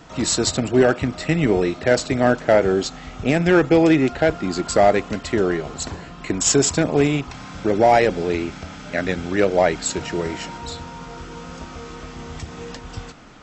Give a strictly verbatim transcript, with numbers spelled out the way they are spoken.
systems, we are continually testing our cutters and their ability to cut these exotic materials consistently, reliably, and in real-life situations.